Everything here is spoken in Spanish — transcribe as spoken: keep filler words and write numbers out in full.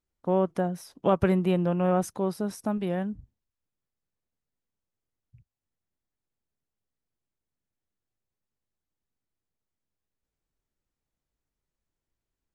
mascotas o aprendiendo nuevas cosas también.